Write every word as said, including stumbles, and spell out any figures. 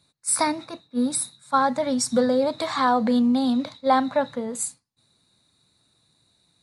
Xanthippes' father is believed to have been named Lamprocles.